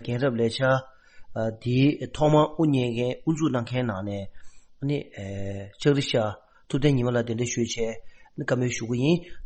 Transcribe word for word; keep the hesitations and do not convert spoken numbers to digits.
Kerab lecha di Thoma Unyege Unzu Nankena ne Cherisha to the Nimala de Shuche, the Kamishuin,